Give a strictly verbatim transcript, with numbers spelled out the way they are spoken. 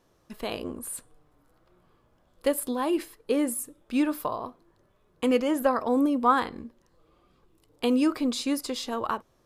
things. This life is beautiful, and it is our only one. And you can choose to show up